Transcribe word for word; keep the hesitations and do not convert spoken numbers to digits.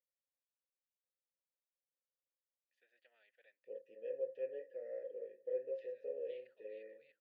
Este se llama diferente. Por ti me monto en el carro y prendo ciento veinte. Viejo, viejo, viejo.